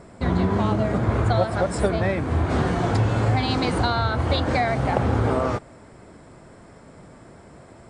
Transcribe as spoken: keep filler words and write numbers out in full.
Father. That's all what's I have what's to her say. name? Her name is uh, Faith Erica. Uh,